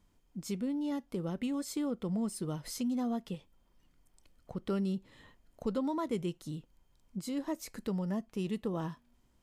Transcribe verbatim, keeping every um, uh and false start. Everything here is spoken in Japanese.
自分にあって詫びをしようと申すは不思議なわけ。ことに子供まででき、十八九ともなっているとは、